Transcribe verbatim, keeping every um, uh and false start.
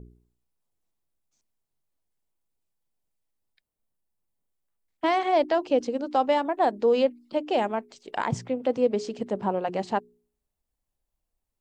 হ্যাঁ হ্যাঁ, এটাও খেয়েছি, কিন্তু তবে আমার না দইয়ের থেকে আমার আইসক্রিমটা দিয়ে বেশি খেতে ভালো লাগে। আর